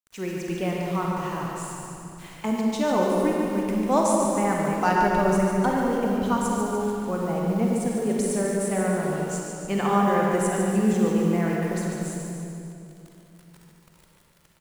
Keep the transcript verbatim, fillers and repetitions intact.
Dreams began to haunt the house, and Joe frequently convulsed the family by proposing utterly impossible or magnificently absurd ceremonies in honor of this unusually merry Christmas.